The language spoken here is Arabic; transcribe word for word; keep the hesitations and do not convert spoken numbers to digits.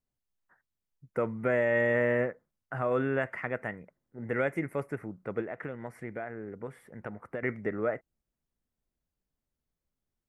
طب آه، هقول لك حاجة تانية. دلوقتي الفاست فود، طب الأكل المصري بقى اللي بص أنت مغترب دلوقتي.